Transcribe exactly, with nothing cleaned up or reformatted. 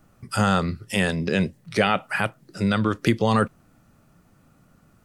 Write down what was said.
um, and and got had a number of people on our